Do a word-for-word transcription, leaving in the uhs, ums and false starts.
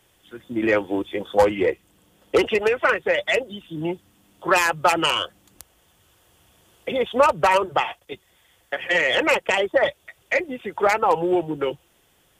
six million votes in four years. And in France, N D C Krabana. He's not bound by it. And like I said, N D C Krana Muomuno.